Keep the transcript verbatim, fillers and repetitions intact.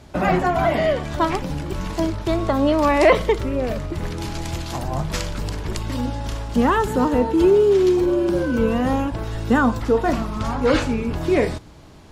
拍照哎。好，先等你会儿。好啊。Yeah, so happy. Yeah. 然后就非常有趣。Cheers.